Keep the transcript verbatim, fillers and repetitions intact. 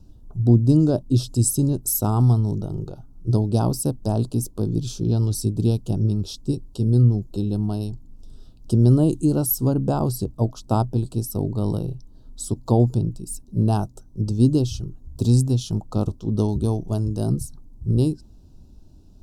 Būdinga ištisinė samanų danga. Daugiausia pelkės paviršiuje nusidriekia minkšti kiminų kilimai. Kiminai yra svarbiausi aukštapelkės augalai, sukaupiantys net dvidešimt trisdešimt kartų daugiau vandens nei